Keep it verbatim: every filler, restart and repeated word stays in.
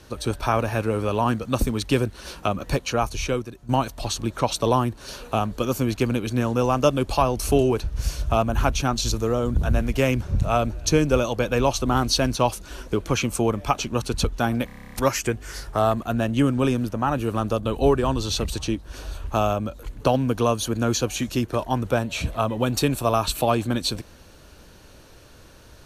Looked to have powered a header over the line, but nothing was given. Um, a picture after showed that it might have possibly crossed the line, um, but nothing was given. It was nil nil. Llandudno piled forward um, and had chances of their own, and then the game um, turned a little bit. They lost a man sent off. They were pushing forward, and Patrick Rutter took down Nick Rushton, um, and then Ewan Williams, the manager of Llandudno, already on as a substitute, um, donned the gloves with no substitute keeper on the bench. Um, went in for the last five minutes of the